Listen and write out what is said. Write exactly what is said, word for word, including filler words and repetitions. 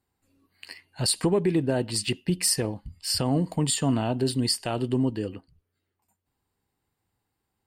As probabilidades de pixel são condicionadas no estado do modelo.